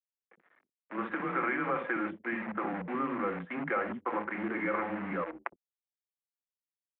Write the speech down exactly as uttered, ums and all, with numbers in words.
La seva carrera va ser després interrompuda durant cinc anys per la Primera Guerra Mundial.